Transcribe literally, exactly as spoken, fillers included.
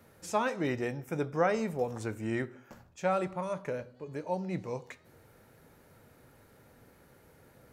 Sight reading, for the brave ones of you, Charlie Parker, but the Omnibook.